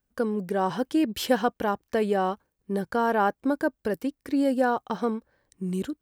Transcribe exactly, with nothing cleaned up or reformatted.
अस्माकं ग्राहकेभ्यः प्राप्तया नकारात्मकप्रतिक्रियया अहं निरुद्धः।